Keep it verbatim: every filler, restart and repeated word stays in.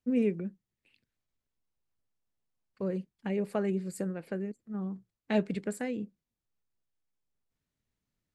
Amigo, foi. Aí eu falei, você não vai fazer isso, não. Aí eu pedi pra sair.